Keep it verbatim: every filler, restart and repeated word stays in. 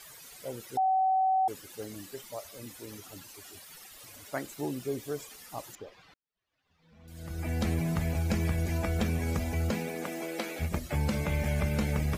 over to the screen and just like entering the competition. Thanks for all you do for us. Up the shop.